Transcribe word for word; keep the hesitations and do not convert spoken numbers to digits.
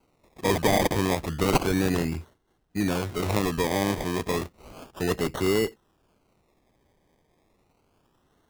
those dogs coming off the dustbin and, you know, they handled their own for what they, for what they could.